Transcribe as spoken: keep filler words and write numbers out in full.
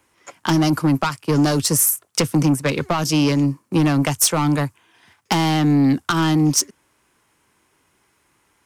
And then coming back, you'll notice different things about your body and, you know, and get stronger. Um, and